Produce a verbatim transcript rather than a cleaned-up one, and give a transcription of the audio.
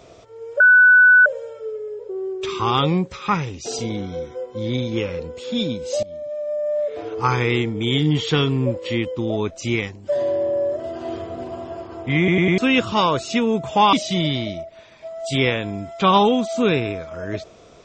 常太息，以掩涕兮，哀民生之多艰。余虽好修匡兮，见朝岁而